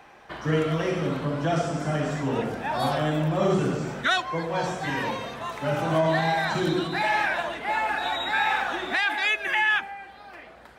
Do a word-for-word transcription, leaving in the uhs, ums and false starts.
Drake Lakeland from Justice High School. Ryan Moses Go. from Westfield. Methodon two.